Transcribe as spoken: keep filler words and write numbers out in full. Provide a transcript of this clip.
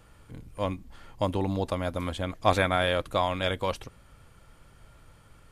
on, on tullut muutamia tämmöisiä asianajia, jotka on erikoistunut